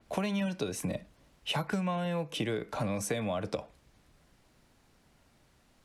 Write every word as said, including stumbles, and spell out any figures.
これによるとですね、ひゃくまんえんを切る可能性もあると。